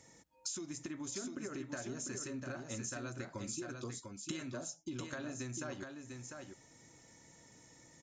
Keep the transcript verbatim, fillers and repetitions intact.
Su distribución Su prioritaria distribución se centra en salas de conciertos, tiendas y locales de ensayo.